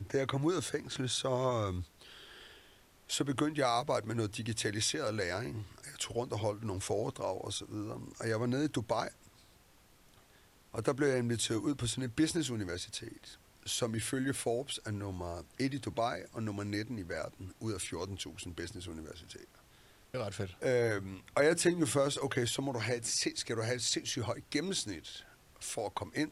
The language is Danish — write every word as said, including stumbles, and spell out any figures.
Da jeg kom ud af fængsel, så, så begyndte jeg at arbejde med noget digitaliseret læring. Jeg tog rundt og holdt nogle foredrag og så videre. Og jeg var nede i Dubai, og der blev jeg inviteret ud på sådan et business-universitet, som ifølge Forbes er nummer et i Dubai og nummer nitten i verden, ud af fjorten tusind business-universiteter. Det er ret fedt. Øhm, og jeg tænkte jo først, okay, så må du have et, skal du have et sindssygt højt gennemsnit for at komme ind.